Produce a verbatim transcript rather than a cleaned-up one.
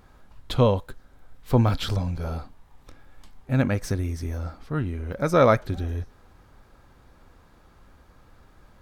talk for much longer. And it makes it easier for you, as I like to do.